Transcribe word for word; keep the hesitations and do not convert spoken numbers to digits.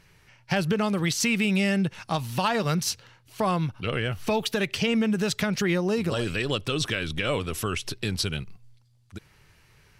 has been on the receiving end of violence from oh, yeah. folks that have came into this country illegally. They, they let those guys go the first incident.